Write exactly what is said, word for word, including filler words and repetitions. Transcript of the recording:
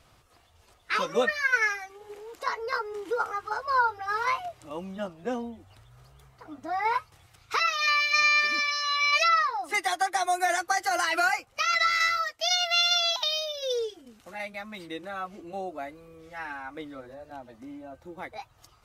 Chuẩn luôn. Chọn nhầm ruộng là vỡ mồm đấy. Không nhầm đâu. Chẳng thế. Hello. Xin chào tất cả mọi người đã quay trở lại với Double ti vi. Hôm nay anh em mình đến uh, vụ ngô của anh nhà mình rồi, nên là phải đi uh, thu hoạch.